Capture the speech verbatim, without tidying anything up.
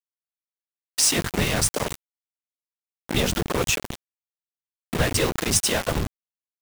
всех неястров. Между прочим, надел крестьянам